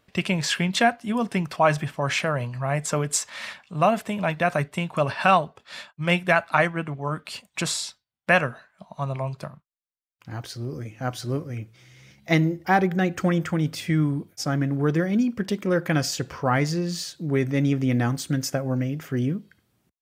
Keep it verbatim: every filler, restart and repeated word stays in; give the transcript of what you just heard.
taking a screenshot, you will think twice before sharing, right? So it's a lot of things like that I think will help make that hybrid work just better on the long term. Absolutely, absolutely. And at Ignite twenty twenty-two, Simon, were there any particular kind of surprises with any of the announcements that were made for you?